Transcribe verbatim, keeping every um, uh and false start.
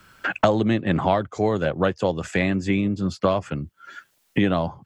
element in hardcore that writes all the fanzines and stuff. And, you know,